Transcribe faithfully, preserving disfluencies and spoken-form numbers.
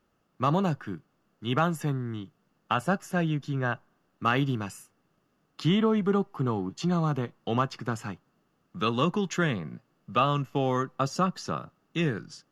まもなくにばん線に浅草行きが参ります。黄色いブロックの内側でお待ちください。The local train bound for Asakusa is